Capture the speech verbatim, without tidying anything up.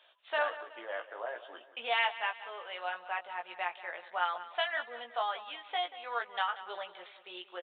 So, back with you after last week. yes, absolutely. Well, I'm glad to have you back here as well. Senator Blumenthal, you said you're not willing to speak with